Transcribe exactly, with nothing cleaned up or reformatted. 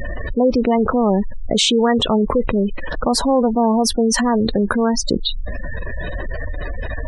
Lady Glencora, as she went on quickly, got hold of her husband's hand and caressed it.